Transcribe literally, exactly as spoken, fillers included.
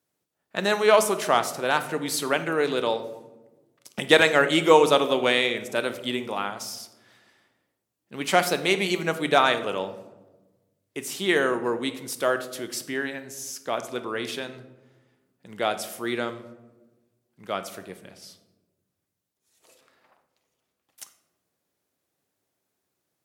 And then we also trust that after we surrender a little and getting our egos out of the way instead of eating glass, and we trust that maybe even if we die a little, it's here where we can start to experience God's liberation and God's freedom and God's forgiveness.